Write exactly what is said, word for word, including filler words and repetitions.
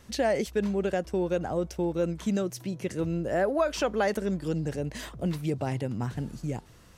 Ich bin Moderatorin, Autorin, Keynote-Speakerin, äh, Workshop-Leiterin, Gründerin und wir beide machen hier